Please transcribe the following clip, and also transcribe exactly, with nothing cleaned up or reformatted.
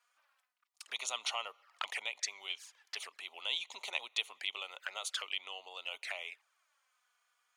because I'm trying to, I'm connecting with different people. Now, you can connect with different people, and, and that's totally normal and okay.